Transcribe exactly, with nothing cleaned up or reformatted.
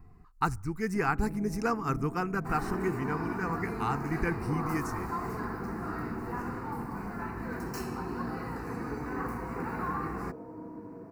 আজ দু কেজি আটা কিনেছিলাম আর দোকানদার তার সঙ্গে বিনামূল্যে আমাকে আধ লিটার ঘি দিয়েছে।